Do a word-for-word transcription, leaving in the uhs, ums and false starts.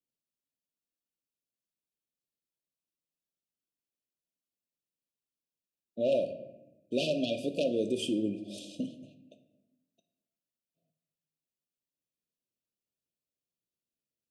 اه، لا هم على فكره ما بيقدرش يقولوا.